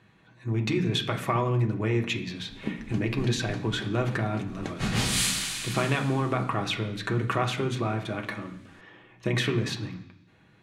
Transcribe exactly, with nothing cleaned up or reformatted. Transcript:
And we do this by following in the way of Jesus and making disciples who love God and love others. To find out more about Crossroads, go to crossroads live dot com. Thanks for listening.